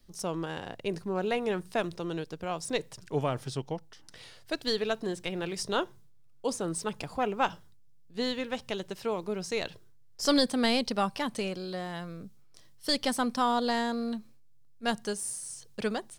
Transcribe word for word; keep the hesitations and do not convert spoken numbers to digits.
som eh, inte kommer vara längre än femton minuter per avsnitt. Och varför så kort? För att vi vill att ni ska hinna lyssna och sen snacka själva. Vi vill väcka lite frågor hos er. Som ni tar med er tillbaka till eh, fikasamtalen, mötesrummet.